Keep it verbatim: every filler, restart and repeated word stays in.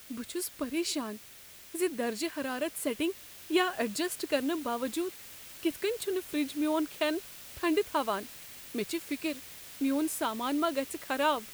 بہٕ چھس پریشان ز درجہ حرارت سیٹنگ یا ایڈجسٹ کرنہٕ باوجود کتھ کٔنۍ چھنہٕ فرٛج میون کھین ٹھنڈٕ تھاوان۔ مےٚ چھےٚ فکر میون سامان ما گژھِ خراب۔